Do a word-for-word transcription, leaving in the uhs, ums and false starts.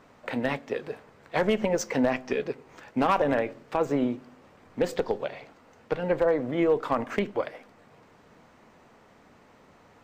connected. Everything is connected, not in a fuzzy, mystical way, but in a very real, concrete way.